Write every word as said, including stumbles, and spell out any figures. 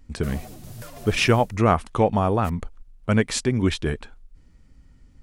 to me. The sharp draft caught my lamp and extinguished it.